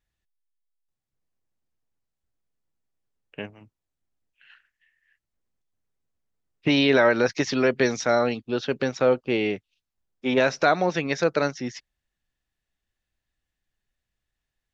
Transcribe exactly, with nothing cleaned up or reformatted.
Ujú. Sí, la verdad es que sí lo he pensado, incluso he pensado que, que ya estamos en esa transición